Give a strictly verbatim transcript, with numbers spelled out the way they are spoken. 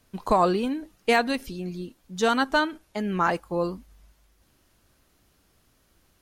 Colin e ha due figli, Jonathan e Michael.